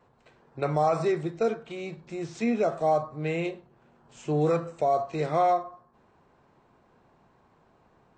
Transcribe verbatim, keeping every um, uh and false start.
नमाज वितर की तीसरी रकात में सूरत फातिहा